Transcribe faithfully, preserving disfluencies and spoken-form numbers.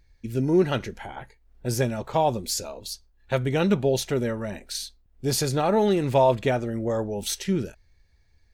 The Moonhunter Pack, as they now call themselves, have begun to bolster their ranks. This has not only involved gathering werewolves to them,